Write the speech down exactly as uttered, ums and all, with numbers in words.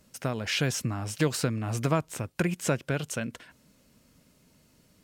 Stále šestnásť, osemnásť, dvadsať, tridsať percent.